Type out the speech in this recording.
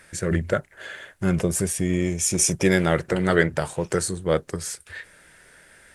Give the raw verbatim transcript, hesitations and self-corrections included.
es ahorita. Entonces sí, sí, sí tienen ahorita una ventajota esos vatos.